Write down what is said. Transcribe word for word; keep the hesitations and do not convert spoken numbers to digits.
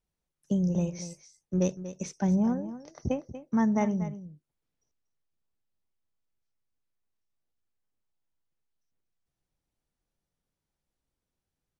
inglés. B, español. C, mandarín.